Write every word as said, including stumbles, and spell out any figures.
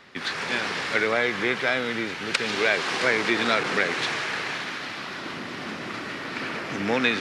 Yeah. Otherwise, daytime it is looking bright, but it is not bright. The moon is